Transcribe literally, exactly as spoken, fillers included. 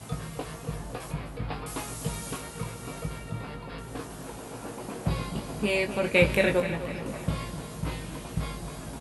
¿Qué, ¿Por qué? ¿Qué recomiendas?